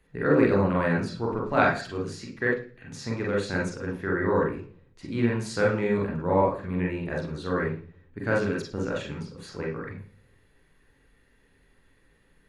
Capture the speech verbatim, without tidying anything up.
The early Illinoisans were perplexed with a secret and singular sense of inferiority to even so new and raw a community as Missouri because of its possessions of slavery.